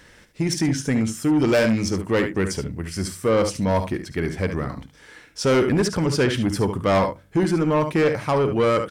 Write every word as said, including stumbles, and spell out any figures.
He sees things through the lens of Great Britain, which is his first market to get his head around. So in this conversation, we talk about who's in the market, how it works,